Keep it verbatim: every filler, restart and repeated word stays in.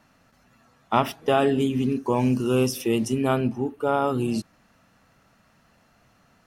After leaving Congress, Ferdinand Brucker resumed